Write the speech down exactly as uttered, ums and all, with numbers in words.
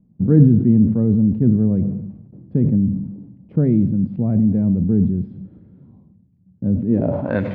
bridges being frozen. Kids were like taking trays and sliding down the bridges. As, yeah, and